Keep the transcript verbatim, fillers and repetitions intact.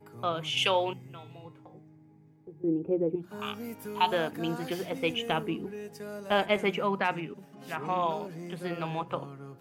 呃 show Nomoto， 就是你可以再去查，它的名字就是 S H W， 呃 S H O W， 然后就是 Nomoto。